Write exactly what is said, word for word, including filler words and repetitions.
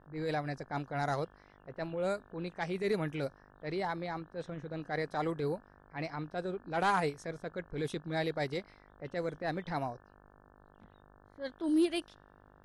दिवे लावण्याचं काम करणार आहोत। त्याच्यामुळं कोणी काही जरी म्हटलं तरी आम्ही आमचं संशोधन कार्य चालू ठेवू आणि आमचा जो लढा आहे सरसकट फेलोशिप मिळाली पाहिजे त्याच्यावरती आम्ही ठाम आहोत। सर तुम्ही देखील